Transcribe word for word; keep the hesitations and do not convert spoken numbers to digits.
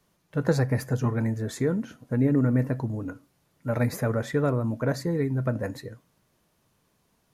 Totes aquestes organitzacions tenien una meta comuna: la reinstauració de la democràcia i la independència.